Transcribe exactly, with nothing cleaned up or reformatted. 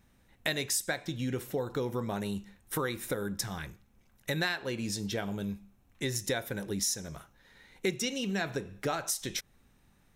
and expected you to fork over money for a third time. And that, ladies and gentlemen, is definitely cinema. It didn't even have the guts to